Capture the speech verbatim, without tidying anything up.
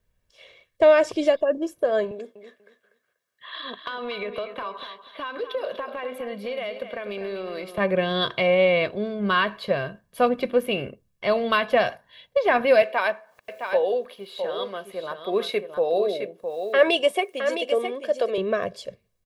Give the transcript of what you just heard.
Então eu acho que já tá de sangue. Amiga, total. Sabe o que eu- tá aparecendo direto pra mim no Instagram? É um matcha. Só que, tipo assim, é um matcha. Você já viu? É tal. É tal que chama, sei lá, push pull. Amiga, você acredita que eu nunca tomei matcha?